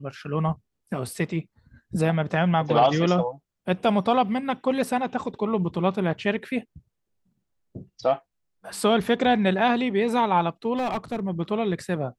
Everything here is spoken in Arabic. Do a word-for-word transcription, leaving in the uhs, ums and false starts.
برشلونه او السيتي زي ما بتعمل مع العصر جوارديولا. سوا. انت مطالب منك كل سنه تاخد كل البطولات اللي هتشارك فيها. صح. بس هو الفكره ان الاهلي بيزعل على بطوله اكتر من البطوله اللي كسبها.